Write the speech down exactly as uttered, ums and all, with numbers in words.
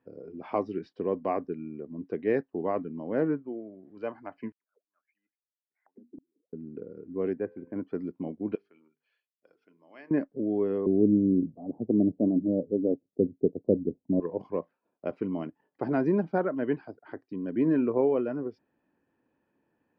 لحظر استيراد بعض المنتجات وبعض الموارد، وزي ما احنا عارفين الواردات اللي كانت فضلت موجوده في في الموانئ، وعلى حسب ما نسمع ان هي رجعت ابتدت تتكدس مره اخرى في الموانئ. فاحنا عايزين نفرق ما بين حاجتين، ما بين اللي هو اللي انا بس